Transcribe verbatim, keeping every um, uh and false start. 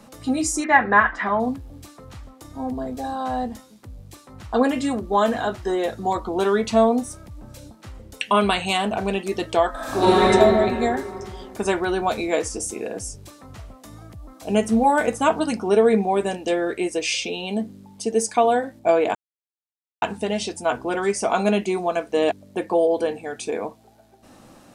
Can you see that matte tone? Oh my god. I'm gonna do one of the more glittery tones on my hand. I'm gonna do the dark glittery tone right here because I really want you guys to see this. And it's more, it's not really glittery more than there is a sheen to this color. Oh yeah. And finish, it's not glittery, so I'm gonna do one of the, the gold in here too.